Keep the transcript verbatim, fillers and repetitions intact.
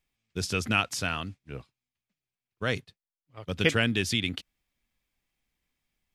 This does not sound yeah. great. Uh, but the kid- trend is eating